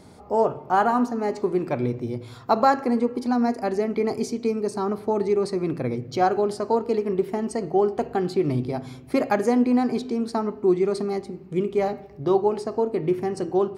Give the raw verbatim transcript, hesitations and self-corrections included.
और आराम से मैच को विन कर लेती है। अब बात करें जो पिछला मैच अर्जेंटीना इसी टीम के सामने फोर जीरो से विन कर गई, चार गोल स्कोर के, लेकिन डिफेंस से गोल तक कंसीड नहीं किया। फिर अर्जेंटीना ने इस टीम के सामने टू जीरो से मैच विन किया है, दो गोल स्कोर के, डिफेंस से गोल